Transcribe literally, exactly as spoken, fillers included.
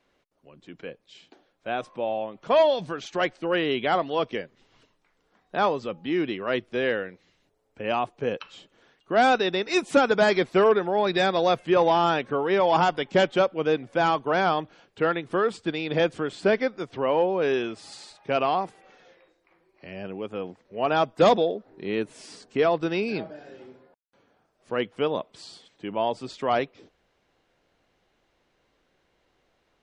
one two pitch. Fastball and called for strike three. Got him looking. That was a beauty right there. And payoff pitch. Grounded and inside the bag at third and rolling down the left field line. Carrillo will have to catch up with it in foul ground. Turning first, Deneen heads for second. The throw is cut off. And with a one-out double, it's Cale Deneen. Frank Phillips. Two balls to strike.